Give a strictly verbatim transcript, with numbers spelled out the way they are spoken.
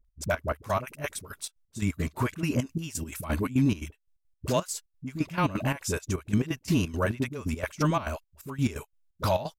It's backed by product experts, so you can quickly and easily find what you need. Plus, you can count on access to a committed team ready to go the extra mile for you. Call,